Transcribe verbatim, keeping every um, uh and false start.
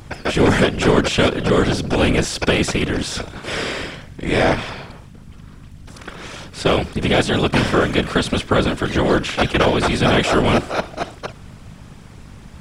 George, George, George is bling as space heaters. Yeah. So, if you guys are looking for a good Christmas present for George, he could always use an extra one.